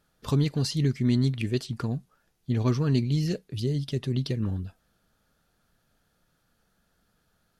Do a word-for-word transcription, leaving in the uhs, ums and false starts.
Premier concile œcuménique du Vatican, il rejoint l'Église vieille catholique allemande.